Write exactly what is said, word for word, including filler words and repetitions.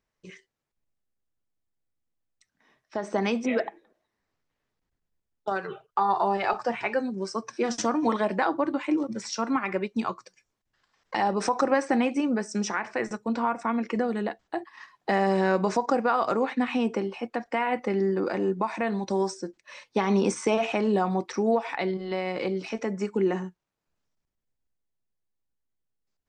فالسنة دي بقى شرم. اه اه هي اكتر حاجة انا اتبسطت فيها شرم، والغردقة برضو حلوة بس شرم عجبتني اكتر. أه بفكر بقى السنة دي، بس مش عارفة اذا كنت هعرف اعمل كده ولا لا. أه بفكر بقى اروح ناحية الحتة بتاعة ال- البحر المتوسط، يعني الساحل، مطروح، ال- الحتت دي كلها.